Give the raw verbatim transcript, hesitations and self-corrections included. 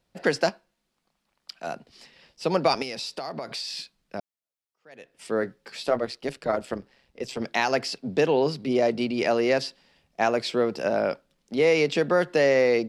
Krista. Uh, someone bought me a Starbucks uh, credit for a Starbucks gift card from, it's from Alex Biddles, B I D D L E S. Alex wrote, uh, yay, it's your birthday.